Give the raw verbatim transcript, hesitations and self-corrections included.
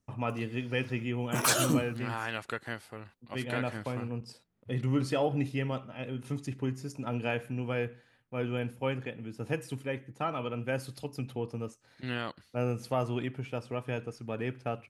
Mach mal die Weltregierung einfach nur, weil Nein, auf gar keinen Fall. Auf wegen gar einer keinen Freundin Fall. und du würdest ja auch nicht jemanden, fünfzig Polizisten angreifen, nur weil, weil du einen Freund retten willst. Das hättest du vielleicht getan, aber dann wärst du trotzdem tot und das, Ja. das war so episch, dass Ruffy halt das überlebt hat